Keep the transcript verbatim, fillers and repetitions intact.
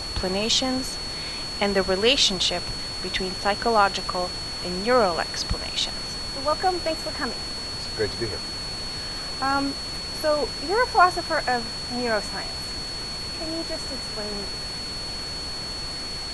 explanations and the relationship between psychological and neural explanations. Welcome, thanks for coming. It's great to be here. Um, so, you're a philosopher of neuroscience. Can you just explain